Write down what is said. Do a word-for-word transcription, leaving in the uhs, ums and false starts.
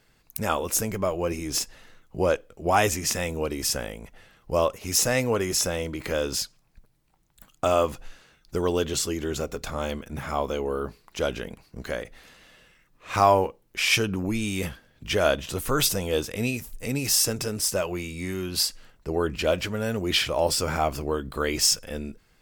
Now, let's think about what he's, what, why is he saying what he's saying? Well, he's saying what he's saying because of the religious leaders at the time and how they were judging. Okay. How should we judge? The first thing is any, any sentence that we use the word judgment in, we should also have the word grace in,